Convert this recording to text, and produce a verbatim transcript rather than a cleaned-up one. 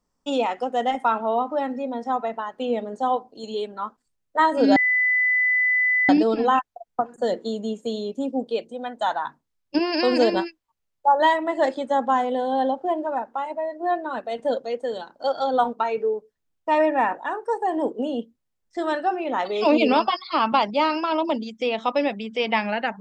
ตี้อ่ะก็จะได้ฟังเพราะว่าเพื่อนที่มันชอบไปปาร์ตี้อะมันชอบ อี ดี เอ็ม เนาะล่าสุดอะอืโดนลากมไปคอนเสิร์ต อี ดี ซี ที่ภูเก็ตที่มันจัดอะอืมอืมอืมคอนเสิร์ตนะตอนแรกไม่เคยคิดจะไปเลยแล้วเพื่อนก็แบบไปไปเป็นเพื่อนหน่อยไปเถอะไปเถอะอะเออเออลองไปดูกลายเป็นแบบอ้าวก็สนุกนี่คือมันก็มีหลายเวหนูทีเนาะ เห็นว่ามันหาบัตรยากมากแล้วเหมือนดีเจเขาเป็นแบบดีเจดังระดับ